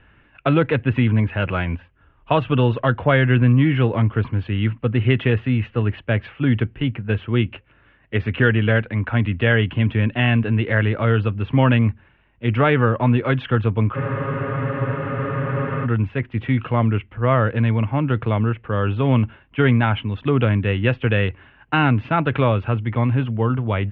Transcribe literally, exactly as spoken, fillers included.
A look at this evening's headlines. Hospitals are quieter than usual on Christmas Eve, but the H S E still expects flu to peak this week. A security alert in County Derry came to an end in the early hours of this morning. A driver on the outskirts of Buncree, one hundred sixty-two kilometres per hour in a one hundred kilometres per hour zone during National Slowdown Day yesterday, and Santa Claus has begun his worldwide